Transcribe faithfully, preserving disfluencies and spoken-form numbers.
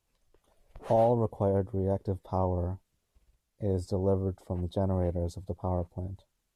All required reactive power is delivered from the generators of the power plant.